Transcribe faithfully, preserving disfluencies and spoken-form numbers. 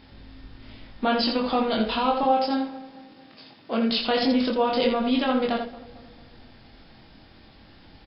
Manche bekommen ein paar Worte und sprechen diese Worte immer wieder und wieder